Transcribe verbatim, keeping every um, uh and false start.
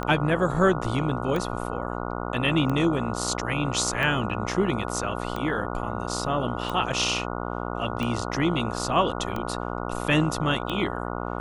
I've never heard the human voice before, and any new and strange sound intruding itself here upon the solemn hush of these dreaming solitudes offends my ear,